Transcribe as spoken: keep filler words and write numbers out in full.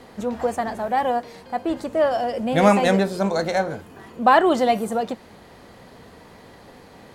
jumpa sanak saudara. Tapi kita uh, nenek memang saya... Memang biasa sambut kat K L ke? Baru je lagi sebab kita